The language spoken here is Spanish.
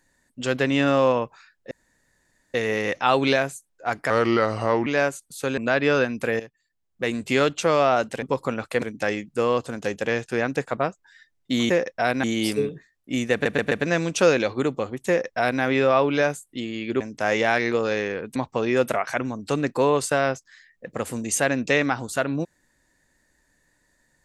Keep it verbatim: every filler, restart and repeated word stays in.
Yo he tenido eh, aulas acá, las aulas secundario de entre veintiocho a treinta, con los que treinta y dos, treinta y tres estudiantes capaz, y, han- y, Sí, y dep- dep- depende mucho de los grupos, ¿viste? Han habido aulas y grupos treinta y algo de, hemos podido trabajar un montón de cosas, eh, profundizar en temas, usar